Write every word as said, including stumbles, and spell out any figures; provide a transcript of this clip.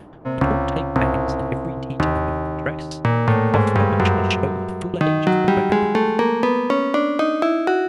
Don't take pains in every detail of the dress, often which will show the full age of the wearer.